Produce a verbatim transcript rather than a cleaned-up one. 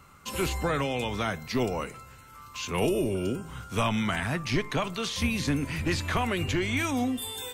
to spread all of that joy. So, the magic of the season is coming to you